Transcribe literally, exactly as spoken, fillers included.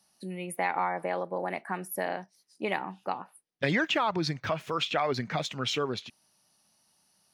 opportunities that are available when it comes to, you know, golf. Now, your job was in, first job was in customer service.